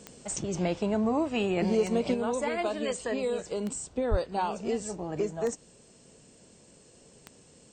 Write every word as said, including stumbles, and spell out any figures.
He's making a movie in, he is in, making in a Los movie, Angeles, but he's here he's, in spirit now. He's miserable is, is this